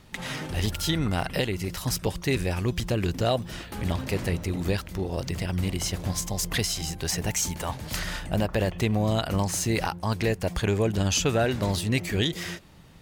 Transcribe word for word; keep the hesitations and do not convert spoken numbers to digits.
La victime a, elle, été transportée vers l'hôpital de Tarbes. Une enquête a été ouverte pour déterminer les circonstances précises de cet accident. Un appel à témoins lancé à Anglet après le vol d'un cheval dans une écurie.